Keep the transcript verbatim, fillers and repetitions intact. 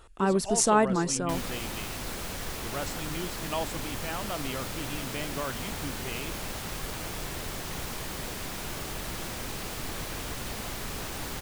I was beside myself. The wrestling news can also be found on the Arcadian Vanguard YouTube page.